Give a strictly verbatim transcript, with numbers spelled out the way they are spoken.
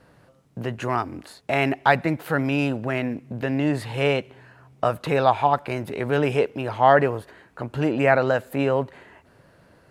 the drums. And I think for me, when the news hit of Taylor Hawkins, it really hit me hard. It was completely out of left field.